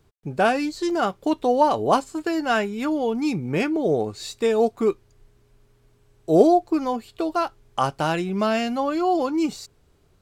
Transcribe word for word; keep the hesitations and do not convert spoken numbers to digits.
大事なことは忘れないようにメモをしておく。多くの人が当たり前のように